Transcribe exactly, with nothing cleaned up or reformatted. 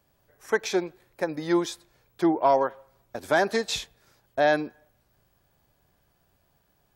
friction can be used to our advantage. And